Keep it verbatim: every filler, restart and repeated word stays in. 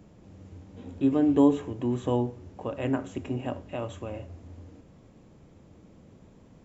even those who do so could end up seeking help elsewhere